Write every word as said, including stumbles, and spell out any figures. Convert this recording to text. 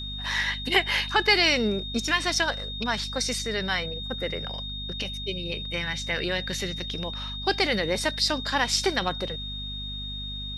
で、ホテルに、一番最初、まあ、引っ越しする前に、ホテルの受付に電話して予約するときも、ホテルのレセプションからして回ってる。